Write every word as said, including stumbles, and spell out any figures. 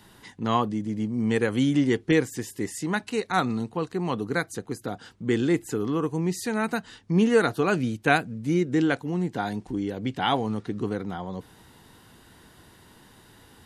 no, di, di, di meraviglie per se stessi, ma che hanno in qualche modo, grazie a questa bellezza della loro commissionata, migliorato la vita di, della comunità in cui abitavano e che governavano.